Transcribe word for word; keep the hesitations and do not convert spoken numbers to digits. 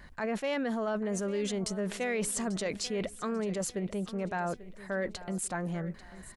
Agafea Mikhailovna's allusion to the very subject he had only just been thinking about hurt and stung him.